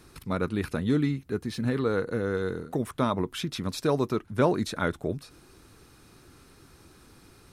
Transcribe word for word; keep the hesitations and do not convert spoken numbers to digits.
Maar dat ligt aan jullie. Dat is een hele uh, comfortabele positie. Want stel dat er wel iets uitkomt.